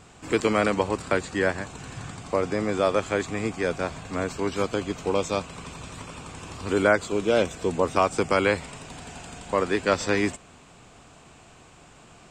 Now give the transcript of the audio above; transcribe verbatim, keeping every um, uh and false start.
पे तो मैंने बहुत खर्च किया है, पर्दे में ज़्यादा खर्च नहीं किया था। मैं सोच रहा था कि थोड़ा सा रिलैक्स हो जाए, तो बरसात से पहले पर्दे का सही